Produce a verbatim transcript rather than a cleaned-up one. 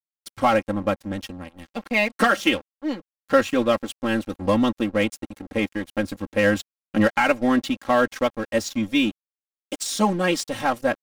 product I'm about to mention right now. Okay. CarShield. Mm. CarShield offers plans with low monthly rates that you can pay for your expensive repairs on your out-of-warranty car, truck, or S U V. It's so nice to have that